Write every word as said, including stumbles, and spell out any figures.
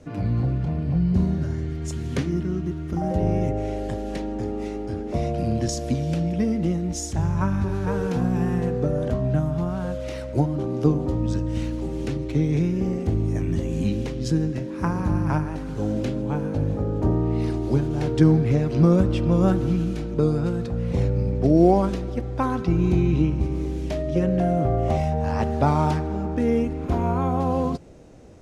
It's a little bit funny, this feeling inside, but I'm not one of those who can easily hide. Oh, hide. Well, I don't have much money, but boy, if I did, you know, I'd buy